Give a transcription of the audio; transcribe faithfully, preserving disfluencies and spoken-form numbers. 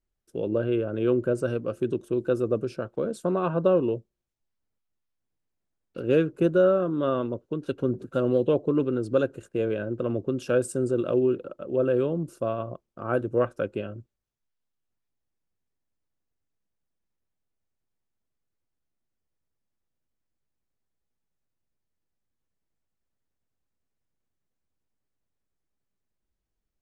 والله يعني يوم كذا هيبقى فيه دكتور كذا ده بيشرح كويس فانا هحضر له. غير كده ما ما كنت كنت كان الموضوع كله بالنسبة لك اختياري، يعني انت لما كنتش عايز تنزل اول ولا يوم فعادي براحتك يعني.